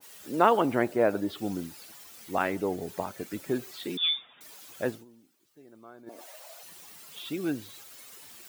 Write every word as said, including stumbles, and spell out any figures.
no one drank out of this woman's ladle or bucket because she, as we'll see in a moment, she was